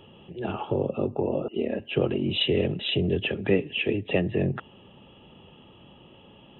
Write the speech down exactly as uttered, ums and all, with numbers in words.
然后俄国也做了一些新的准备，所以战争